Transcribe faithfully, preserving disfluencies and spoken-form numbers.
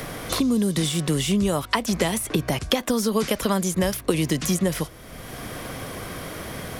Kimono de judo junior Adidas est à quatorze euros quatre-vingt-dix-neuf au lieu de dix-neuf euros.